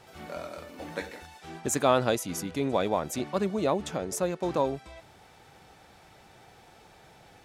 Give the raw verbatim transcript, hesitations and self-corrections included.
誒目的嘅。一息間喺時事經緯環節，我哋會有詳細嘅報導。